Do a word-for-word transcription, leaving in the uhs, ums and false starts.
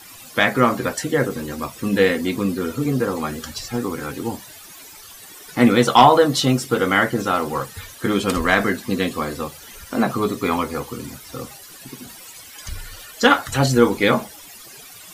백그라운드가 특이하거든요. 막 군대 미군들 흑인들하고 많이 같이 살고 그래가지고. Anyways, all them chinks put Americans out of work. 그리고 저는 랩을 굉장히 좋아해서 맨날 그거 듣고 영어를 배웠거든요. So. 자, 다시 들어볼게요.